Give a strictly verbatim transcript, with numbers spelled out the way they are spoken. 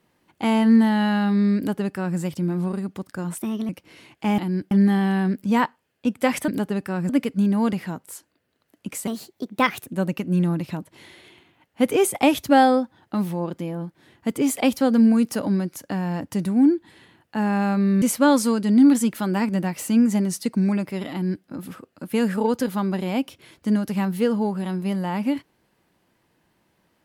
En um, dat heb ik al gezegd in mijn vorige podcast eigenlijk. En, en uh, ja, ik dacht, dat heb ik al gezegd, dat ik het niet nodig had. Ik zeg, ik dacht dat ik het niet nodig had. Het is echt wel een voordeel. Het is echt wel de moeite om het uh, te doen. Um, het is wel zo, de nummers die ik vandaag de dag zing zijn een stuk moeilijker en veel groter van bereik. De noten gaan veel hoger en veel lager.